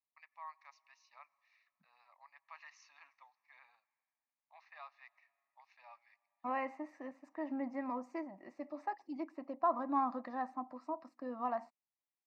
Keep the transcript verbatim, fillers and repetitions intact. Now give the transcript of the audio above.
on n'est pas un cas spécial, euh, on n'est pas les seuls, donc euh, on fait avec, on fait avec. Ouais, c'est ce c'est ce que je me dis moi aussi. C'est pour ça que je t'ai dit que c'était pas vraiment un regret à cent pour cent parce que voilà,